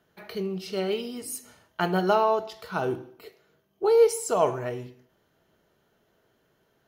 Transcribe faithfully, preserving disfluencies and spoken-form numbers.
mac and cheese and a large Coke. We're sorry.